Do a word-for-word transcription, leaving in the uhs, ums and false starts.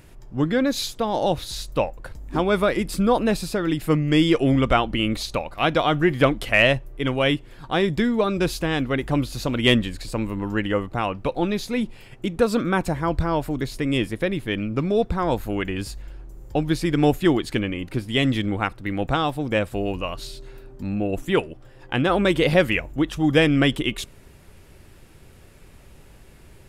We're going to start off stock. However, it's not necessarily for me all about being stock. I, I really don't care, in a way. I do understand when it comes to some of the engines, because some of them are really overpowered. But honestly, it doesn't matter how powerful this thing is. If anything, the more powerful it is, obviously the more fuel it's going to need, because the engine will have to be more powerful, therefore, thus, more fuel. And that will make it heavier, which will then make it explode.